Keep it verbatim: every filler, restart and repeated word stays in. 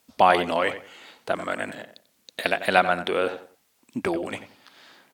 painoi tämmöinen el- elämäntyö duuni.